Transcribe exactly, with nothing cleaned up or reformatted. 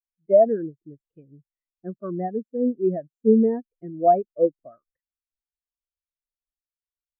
dead earnest, Miss King. And for medicine, we have sumac and white oak bark.